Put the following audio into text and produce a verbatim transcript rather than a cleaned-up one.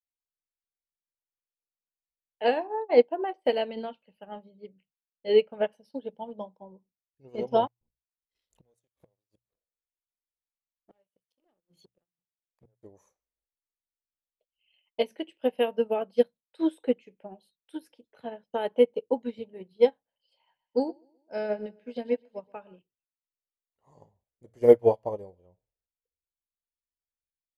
Ah! Elle est pas mal celle-là, mais non, je préfère invisible. Il y a des conversations que j'ai pas envie d'entendre. Et toi? Vraiment? Ouais, c'est stylé invisible. Ouais, de ouf. Est-ce que tu préfères devoir dire tout ce que tu penses, tout ce qui te traverse par la tête, tu es obligé de le dire ou heu, ne plus jamais pouvoir parler? Ne plus jamais pouvoir parler en vrai, hein.